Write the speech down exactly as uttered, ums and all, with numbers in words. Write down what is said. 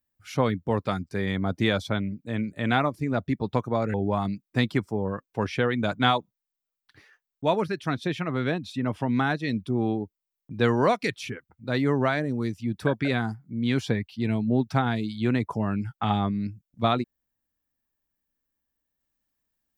So important, uh, Matthias, and, and and I don't think that people talk about it. So um, thank you for for sharing that. Now, what was the transition of events, you know, from Imagine to the rocket ship that you're riding with Utopia Music, you know, multi-unicorn um, value?